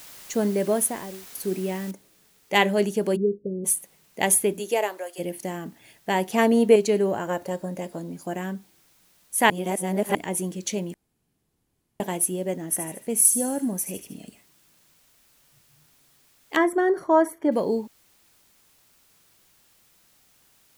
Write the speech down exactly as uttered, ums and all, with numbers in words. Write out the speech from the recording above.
چون لباس عروس سوریند، در حالی که با یک دست دست دیگرم را گرفتم و کمی به جلو عقب تکان تکان می‌خورم، سر زنده از اینکه چه می قضیه به نظر بسیار مضحک می‌آید. از من خواست که با او